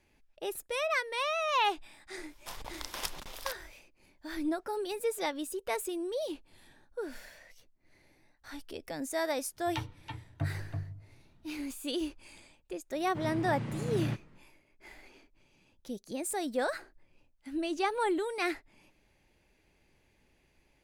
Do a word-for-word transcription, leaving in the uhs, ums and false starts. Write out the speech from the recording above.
¡Espérame! Ay, no comiences la visita sin mí. Uf. Ay, qué cansada estoy. Sí, te estoy hablando a ti. ¿Que quién soy yo? Me llamo Luna.